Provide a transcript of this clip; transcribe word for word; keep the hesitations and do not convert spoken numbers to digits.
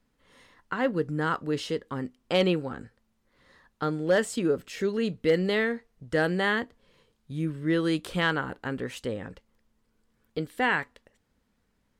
I would not wish it on anyone. Unless you have truly been there, done that, you really cannot understand. In fact,